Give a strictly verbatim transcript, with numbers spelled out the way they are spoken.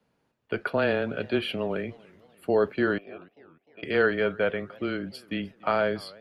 The clan additionally, for a period, the area that includes the Eyes